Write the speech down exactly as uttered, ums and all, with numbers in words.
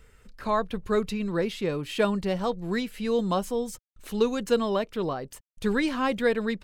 Carb-to-protein ratio shown to help refuel muscles, fluids, and electrolytes, to rehydrate and replenish